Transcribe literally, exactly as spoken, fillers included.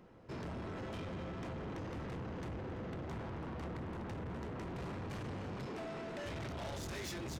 All stations,